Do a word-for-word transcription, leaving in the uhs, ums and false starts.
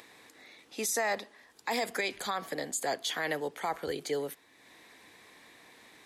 He said, "I have great confidence that China will properly deal with